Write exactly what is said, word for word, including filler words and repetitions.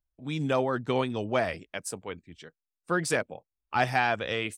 we know are going away at some point in the future. For example, I have a